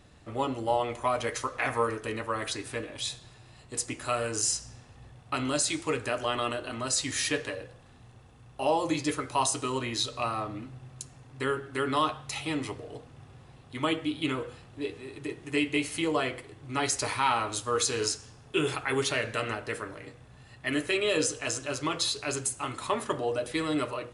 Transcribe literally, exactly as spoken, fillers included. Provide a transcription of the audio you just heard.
one long project forever that they never actually finish. It's because unless you put a deadline on it, unless you ship it, all these different possibilities, um, they're they're not tangible. You might be, you know, they, they, they feel like nice to haves versus, ugh, I wish I had done that differently. And the thing is, as, as much as it's uncomfortable, that feeling of like,